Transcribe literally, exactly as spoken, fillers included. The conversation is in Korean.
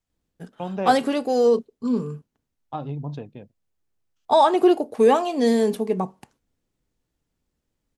그런데, 아니, 그리고, 음. 아, 얘기 먼저 얘기해. 어, 아니, 그리고 고양이는 저게 막